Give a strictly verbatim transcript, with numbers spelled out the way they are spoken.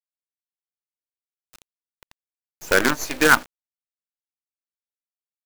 Салют себя!